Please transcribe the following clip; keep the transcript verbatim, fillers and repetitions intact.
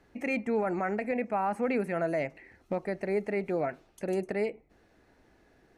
Three to one മണ്ടയ്ക്ക് വേണ്ടി password use ചെയ്യണം അല്ലേ? Okay three three to one three three